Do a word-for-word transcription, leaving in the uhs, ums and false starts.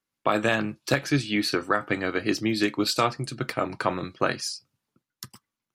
By then, Tex's use of rapping over his music was starting to become commonplace.